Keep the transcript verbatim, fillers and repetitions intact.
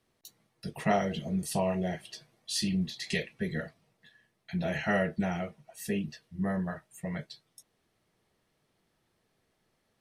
The crowd on the far left seemed to get bigger, and I heard now a faint murmur from it.